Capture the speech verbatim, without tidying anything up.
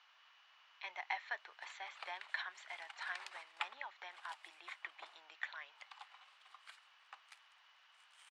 and the effort to assess them comes at a time when many of them are believed to be in decline.